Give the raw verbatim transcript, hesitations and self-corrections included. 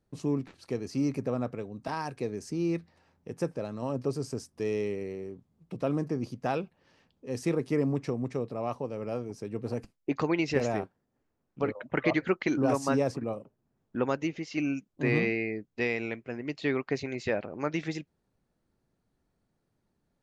cónsul, pues, qué decir, qué te van a preguntar, qué decir, etcétera, ¿no? Entonces, este, totalmente digital, eh, sí requiere mucho, mucho trabajo, de verdad. Este, yo pensaba que ¿Y cómo iniciaste? era, Por- lo, Porque yo lo, creo que lo lo más, hacías y lo... lo más difícil Ujú. de, del emprendimiento, yo creo que es iniciar. Más difícil